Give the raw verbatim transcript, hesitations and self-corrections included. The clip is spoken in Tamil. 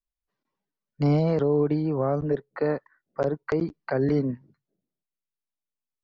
நேரோடி வாழ்ந்திருக்க பருக்கைக் கல்லின்